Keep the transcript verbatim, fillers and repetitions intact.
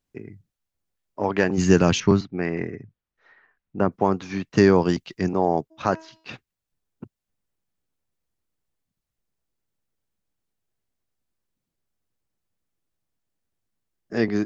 et organiser la chose, mais d'un point de vue théorique et non pratique. Ex-